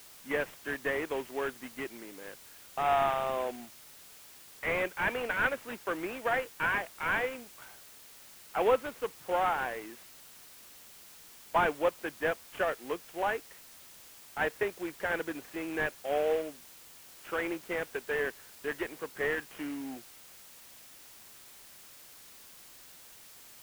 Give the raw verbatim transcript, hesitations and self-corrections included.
yesterday. Those words be getting me, man. Um, and, I mean, honestly, for me, right, I, I, I wasn't surprised by what the depth chart looked like. I think we've kind of been seeing that all training camp, that they're they're getting prepared to